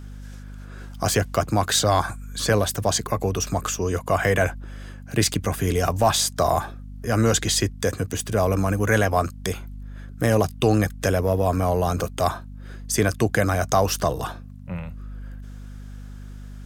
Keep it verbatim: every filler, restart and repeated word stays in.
asiakkaat maksaa sellaista vakuutusmaksua, joka heidän riskiprofiiliaan vastaa. Ja myöskin sitten, että me pystytään olemaan niin kuin relevantti. Me ei olla tungetteleva, vaan me ollaan tota, siinä tukena ja taustalla. Mm.